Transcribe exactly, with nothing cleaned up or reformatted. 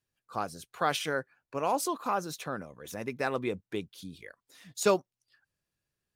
causes pressure, but also causes turnovers. And I think that'll be a big key here. So